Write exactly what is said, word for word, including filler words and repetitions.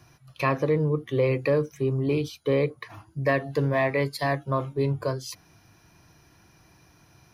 Catherine would later firmly state that the marriage had not been consensual.